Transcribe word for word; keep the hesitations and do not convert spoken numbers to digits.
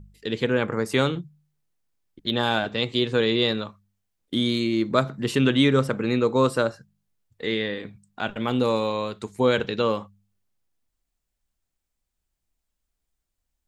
elegir una profesión y nada, tenés que ir sobreviviendo. Y vas leyendo libros, aprendiendo cosas, eh, armando tu fuerte, todo.